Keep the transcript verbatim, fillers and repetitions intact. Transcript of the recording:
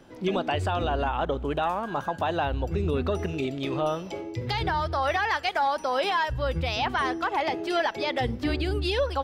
Nhưng mà tại sao là là ở độ tuổi đó mà không phải là một cái người có kinh nghiệm nhiều hơn? Cái độ tuổi đó là cái độ tuổi uh, vừa trẻ và có thể là chưa lập gia đình, chưa dướng díu